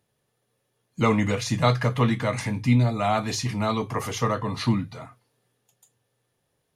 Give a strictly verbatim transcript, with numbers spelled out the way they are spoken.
La Universidad Católica Argentina la ha designado profesora consulta.